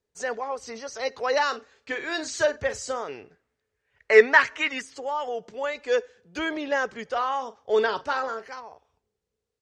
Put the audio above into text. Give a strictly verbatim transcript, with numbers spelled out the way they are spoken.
disant, wow, c'est juste incroyable qu'une seule personne ait marqué l'histoire au point que deux mille ans plus tard, on en parle encore.